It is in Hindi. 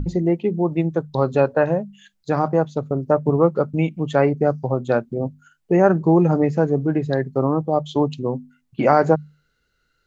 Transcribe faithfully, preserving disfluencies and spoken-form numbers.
से लेके वो दिन तक पहुंच जाता है जहाँ पे आप सफलतापूर्वक अपनी ऊंचाई पे आप पहुंच जाते हो। तो यार गोल हमेशा जब भी डिसाइड करो ना तो आप सोच लो कि आज आप